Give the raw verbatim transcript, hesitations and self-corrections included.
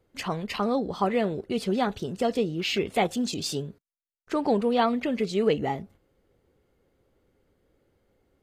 乘嫦娥五号任务月球样品交接仪式在京举行。中共中央政治局委员、